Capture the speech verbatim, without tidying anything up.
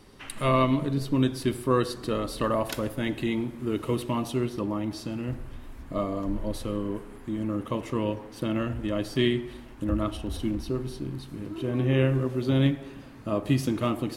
Um, I just wanted to first uh, start off by thanking the co-sponsors, the Lang Center, um, also the Intercultural Center, the I C, International Student Services. We have Jen here representing, uh, Peace and Conflict